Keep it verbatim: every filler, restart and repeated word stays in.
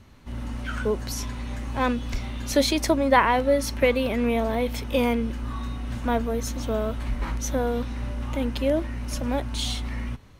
Oops. Um, so she told me that I was pretty in real life and my voice as well. So thank you so much.